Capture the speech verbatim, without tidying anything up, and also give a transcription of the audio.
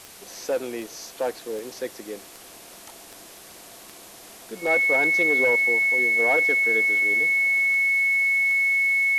suddenly strikes for insects again. Good night for hunting as well, for, for your variety of predators really.